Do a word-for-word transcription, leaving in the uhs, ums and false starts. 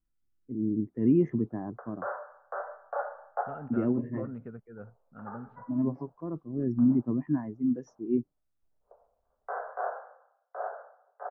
التاريخ بتاع الفرح. لا انت دي اول حاجه. هتفكرني كده كده انا بنسى. ما انا بفكرك اهو يا زميلي. طب احنا عايزين بس ايه؟